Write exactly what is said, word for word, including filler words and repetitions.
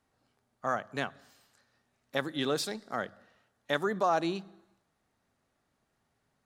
All right, now, every, you listening? All right. Everybody